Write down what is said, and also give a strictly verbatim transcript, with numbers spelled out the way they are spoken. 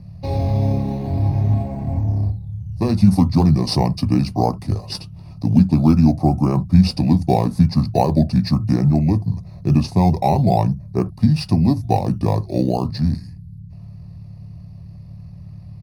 Thank you for joining us on today's broadcast. The weekly radio program Peace to Live By features Bible teacher Daniel Litton and is found online at peace to live by dot org.